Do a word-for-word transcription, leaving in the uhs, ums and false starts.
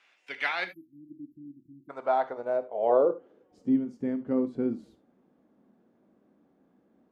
The guys that need to be in the back of the net are Steven Stamkos has